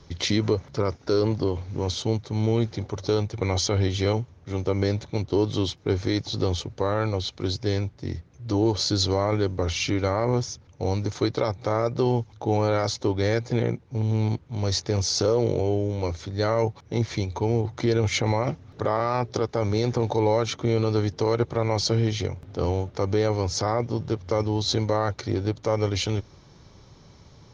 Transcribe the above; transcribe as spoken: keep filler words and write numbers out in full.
Curitiba, tratando de um assunto muito importante para a nossa região, juntamente com todos os prefeitos da Ansupar, nosso presidente do Cisvale, Bashir Abbas, onde foi tratado com Erasto Gettner um, uma extensão ou uma filial, enfim, como queiram chamar, para tratamento oncológico em União da Vitória para a nossa região. Então, está bem avançado. O deputado Hussein Bacri e o deputado Alexandre